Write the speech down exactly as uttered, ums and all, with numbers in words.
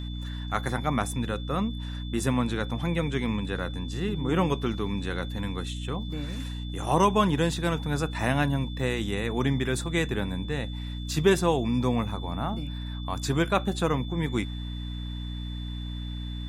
아까 잠깐 말씀드렸던 미세먼지 같은 환경적인 문제라든지 뭐 이런 것들도 문제가 되는 것이죠. 네. 여러 번 이런 시간을 통해서 다양한 형태의 올인비를 소개해드렸는데 집에서 운동을 하거나 네. 어, 집을 카페처럼 꾸미고 있고